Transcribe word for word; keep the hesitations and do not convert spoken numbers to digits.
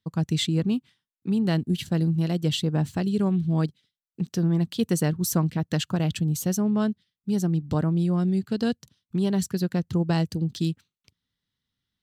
is írni. Minden ügyfelünknél egyesével felírom, hogy tudom én a kétezer-huszonkettes karácsonyi szezonban mi az, ami baromi jól működött, milyen eszközöket próbáltunk ki,